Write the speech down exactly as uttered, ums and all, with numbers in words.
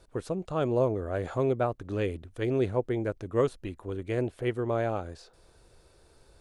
For some time longer I hung about the glade, vainly hoping that the grosbeak would again favor my eyes.